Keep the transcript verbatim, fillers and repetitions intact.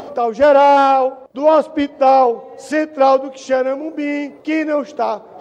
Hospital Geral, do Hospital Central do Quixeramobim, que não está